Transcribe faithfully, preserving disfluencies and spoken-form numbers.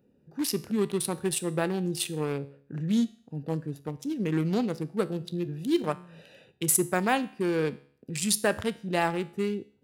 Du coup, c'est plus auto-centré sur le ballon ni sur euh, lui en tant que sportif, mais le monde, d'un seul coup, a continué de vivre. Et c'est pas mal que, juste après qu'il a arrêté